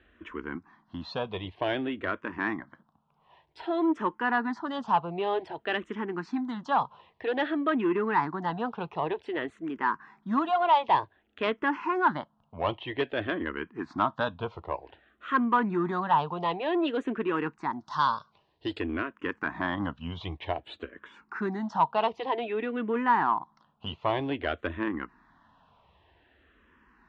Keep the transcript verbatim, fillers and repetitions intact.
with him, he said that he finally got the hang of it. 처음 젓가락을 손에 잡으면 젓가락질 하는 것이 힘들죠? 그러나 한번 요령을 알고 나면 그렇게 어렵진 않습니다. 요령을 알다. Get the hang of it. Once you get the hang of it, it's not that difficult. 한번 요령을 알고 나면 이것은 그리 어렵지 않다. He cannot get the hang of using chopsticks. 그는 젓가락질 하는 요령을 몰라요. He finally got the hang of it.